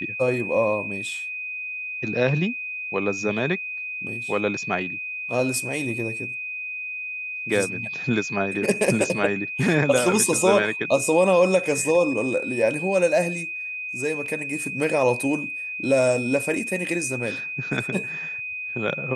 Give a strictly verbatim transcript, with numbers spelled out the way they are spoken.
فيها. طيب اه ماشي. الاهلي ولا ماشي. الزمالك ماشي. ولا الاسماعيلي؟ اه الاسماعيلي كده كده. مش جامد. الزمالك. الاسماعيلي. الاسماعيلي. اصل لا بص، مش اصل هو الزمالك كده. اصل هو انا هقول لك، اصل هو ال- ال- يعني هو لا الاهلي زي ما كان جه في دماغي على طول، لا لا فريق تاني غير الزمالك. لا